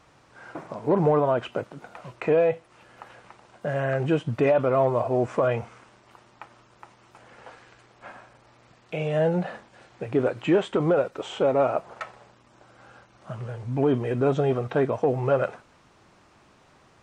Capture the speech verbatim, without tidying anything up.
A little more than I expected. Okay. And just dab it on the whole thing. And they give that just a minute to set up. I mean, believe me, it doesn't even take a whole minute.